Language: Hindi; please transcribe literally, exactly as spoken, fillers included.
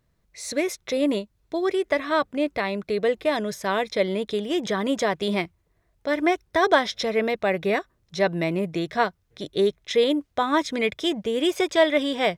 स्विस ट्रेनें पूरी तरह अपने टाइमटेबल के अनुसार चलने के लिए जानी जाती हैं, पर मैं तब आश्चर्य में पड़ गया जब मैंने देखा कि एक ट्रेन पाँच मिनट की देरी से चल रही है।